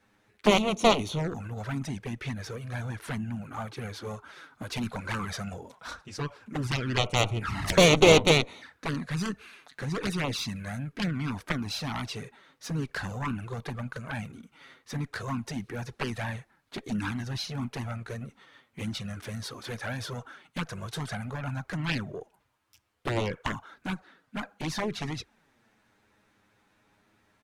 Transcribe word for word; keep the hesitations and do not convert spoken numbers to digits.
对，因为照理说，我们如果发现自己被骗的时候，应该会愤怒，然后觉得说，呃，请你滚开我的生活。你说路上遇到诈骗？对对对对，可是可是 S 二显然并没有放得下，而且甚至渴望能够对方更爱你，甚至渴望自己不要是备胎，就隐含的说希望对方跟原情人分手，所以才会说要怎么做才能够让他更爱我。对，哦，那那有时候其实。